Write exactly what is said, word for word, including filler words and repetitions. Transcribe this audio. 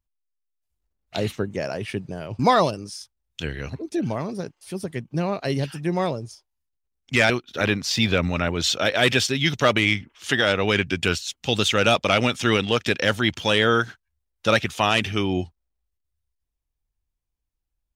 I forget. I should know. Marlins. There you go. I didn't do Marlins. It feels like a no. I have to do Marlins. Yeah, I, I didn't see them when I was. I, I just you could probably figure out a way to, to just pull this right up. But I went through and looked at every player that I could find who